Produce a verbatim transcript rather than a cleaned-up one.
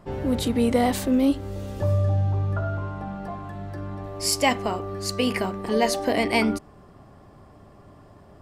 Would you be there for me? Step up, speak up, and let's put an end